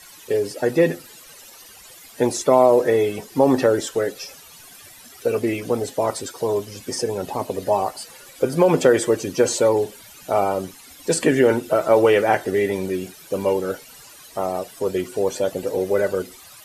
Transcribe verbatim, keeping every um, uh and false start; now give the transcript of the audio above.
is I did install a momentary switch that'll be when this box is closed, just be sitting on top of the box. But this momentary switch is just so, um, just gives you an, a, a way of activating the, the motor uh, for the four second or whatever